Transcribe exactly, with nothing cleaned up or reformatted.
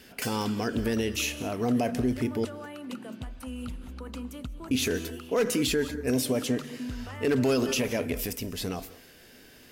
Martin Vintage, uh, run by Purdue people. T-shirt or a t-shirt and a sweatshirt. Enter Boyle at checkout, get fifteen percent off.